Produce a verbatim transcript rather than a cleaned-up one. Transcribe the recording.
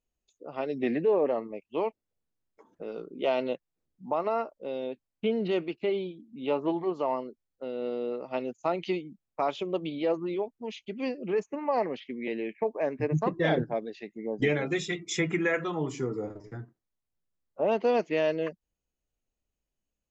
Hani dili de öğrenmek zor. Ee, yani bana e, Çince bir şey yazıldığı zaman e, hani sanki karşımda bir yazı yokmuş gibi resim varmış gibi geliyor. Çok enteresan bir Evet. alfabe şekli gerçekten. Genelde şek- şekillerden oluşuyor zaten. Evet evet yani